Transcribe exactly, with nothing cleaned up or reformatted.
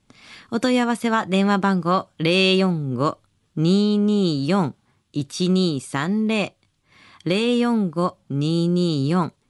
お問い合わせは電話番号 ゼロよんご にーにーよん いちにーさんゼロ ゼロよんご にーにーよん